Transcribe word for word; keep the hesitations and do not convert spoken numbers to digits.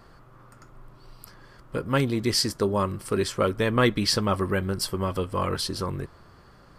But mainly this is the one for this rogue. There may be some other remnants from other viruses on it.